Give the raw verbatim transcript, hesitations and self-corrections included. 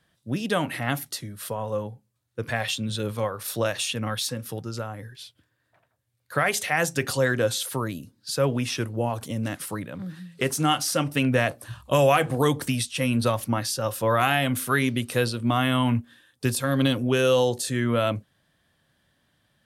we don't have to follow the passions of our flesh and our sinful desires. Christ has declared us free, so we should walk in that freedom. Mm-hmm. It's not something that, oh, I broke these chains off myself, or I am free because of my own determinate will to um,